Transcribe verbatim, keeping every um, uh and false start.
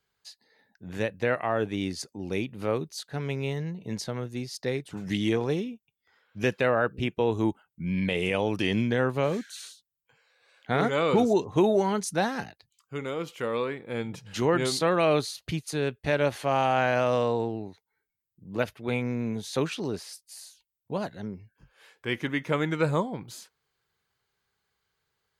that there are these late votes coming in in some of these states? Really? That there are people who mailed in their votes? Huh? Who knows? Who, who wants that? Who knows, Charlie? And George you know, Soros, pizza pedophile, left-wing socialists. What? I mean, they could be coming to the homes.